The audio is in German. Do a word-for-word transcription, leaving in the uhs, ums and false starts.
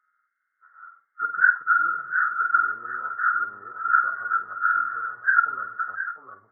Wir diskutieren Situationen und spielen mögliche alternative Instrumente.